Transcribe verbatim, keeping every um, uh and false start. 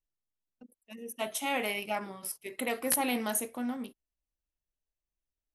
Entonces está chévere, digamos, que creo que salen más económicos.